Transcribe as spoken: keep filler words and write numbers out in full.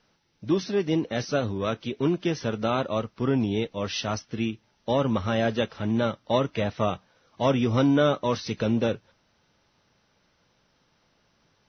दूसरे दिन ऐसा हुआ कि उनके सरदार और पुरनिये और शास्त्री और महायाजक हन्ना और कैफा और यूहन्ना और सिकंदर